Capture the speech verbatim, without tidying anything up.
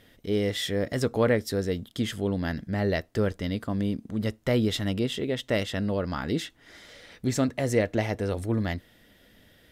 és ez a korrekció az egy kis volumen mellett történik, ami ugye teljesen egészséges, teljesen normális, viszont ezért lehet ez a volumen